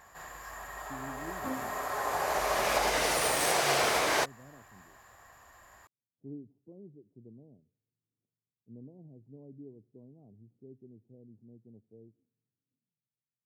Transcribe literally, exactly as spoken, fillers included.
So he explains it to the man. And the man has no idea what's going on. He's shaking his head, he's making a face.